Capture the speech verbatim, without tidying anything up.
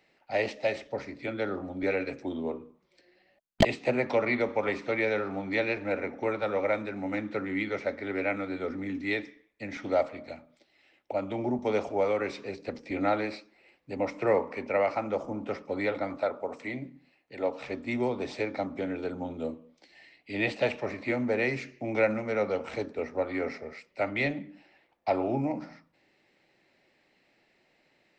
a esta exposición de los mundiales de fútbol. Este recorrido por la historia de los mundiales me recuerda los grandes momentos vividos aquel verano de dos mil diez en Sudáfrica, cuando un grupo de jugadores excepcionales demostró que trabajando juntos podía alcanzar por fin el objetivo de ser campeones del mundo. Y en esta exposición veréis un gran número de objetos valiosos, también algunos